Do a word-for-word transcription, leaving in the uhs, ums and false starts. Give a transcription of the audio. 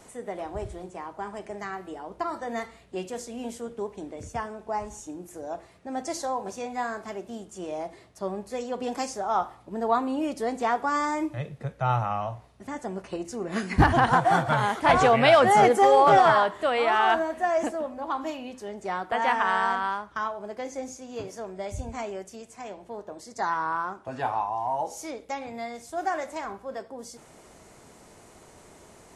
次的两位主任检察官会跟大家聊到的呢，也就是运输毒品的相关刑责。那么这时候我们先让台北地检从最右边开始哦，我们的王明玉主任检察官。哎，大家好。他怎么 K 住了？太久没有直播了，对呀、啊。然后呢，再来是我们的黄佩瑜主任检察官，大家好。好，我们的根生事业也是我们的信泰油漆蔡永富董事长，大家好。是，当然呢，说到了蔡永富的故事。